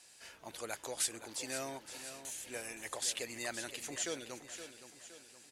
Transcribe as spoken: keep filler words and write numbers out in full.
entre la Corse et le continent, la, la Corsica Linea maintenant qui fonctionne. Donc